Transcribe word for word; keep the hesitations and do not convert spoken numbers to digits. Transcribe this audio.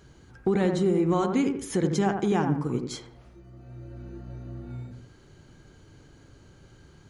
Uređuje i vodi Srđa Janković.